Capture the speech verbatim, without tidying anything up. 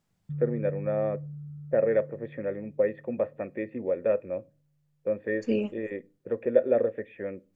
terminar una carrera profesional en un país con bastante desigualdad, ¿no? Entonces, Sí. eh, creo que la, la reflexión